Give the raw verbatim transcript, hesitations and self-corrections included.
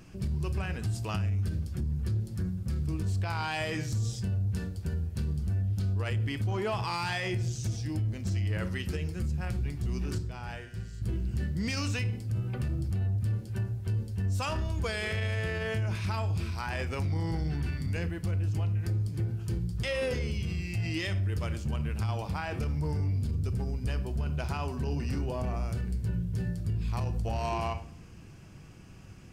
The planets flying through the skies. Right before your eyes, you can see everything that's happening through the skies. Music somewhere, how high the moon? Everybody's wondering, hey, everybody's wondering how high the moon. The moon never wonder how low you are, how far.